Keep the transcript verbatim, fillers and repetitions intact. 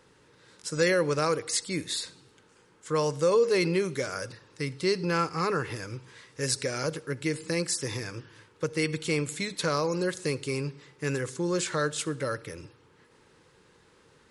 So they are without excuse. For although they knew God, they did not honor him as God or give thanks to him, but they became futile in their thinking, and their foolish hearts were darkened.